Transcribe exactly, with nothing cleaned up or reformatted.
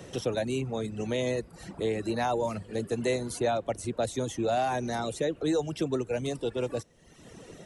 Estos organismos, Innumet, eh, DINAGUA, bueno, la Intendencia, participación ciudadana, o sea, ha habido mucho involucramiento de todo lo que hace.